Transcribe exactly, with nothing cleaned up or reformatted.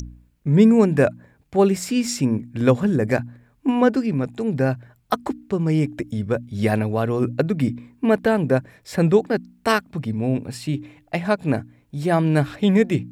ꯃꯤꯉꯣꯟꯗ ꯄꯣꯂꯤꯁꯤꯁꯤꯡ ꯂꯧꯍꯜꯂꯒ ꯃꯗꯨꯒꯤ ꯃꯇꯨꯡꯗ ꯑꯀꯨꯞꯄ ꯃꯌꯦꯛꯇ ꯏꯕ ꯌꯥꯅꯋꯥꯔꯣꯜ ꯑꯗꯨꯒꯤ ꯃꯇꯥꯡꯗ ꯁꯟꯗꯣꯛꯅ ꯇꯥꯛꯄꯒꯤ ꯃꯋꯣꯡ ꯑꯁꯤ ꯑꯩꯍꯥꯛꯅ ꯌꯥꯝꯅ ꯍꯩꯅꯗꯦ ꯫